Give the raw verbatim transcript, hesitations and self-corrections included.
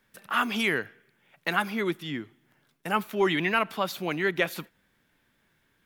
I'm here, and I'm here with you, and I'm for you, and you're not a plus one, you're a guest of